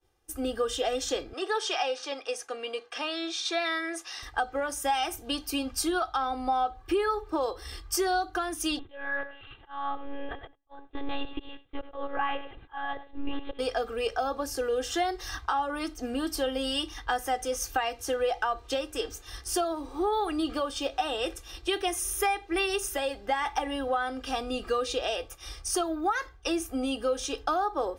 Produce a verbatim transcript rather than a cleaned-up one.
Negotiation. Negotiation is communications, a process between two or more people to consider um, alternative to arrive at a mutually agreeable solution or reach mutually satisfactory objectives. So who negotiates? You can safely say that everyone can negotiate. So what is negotiable?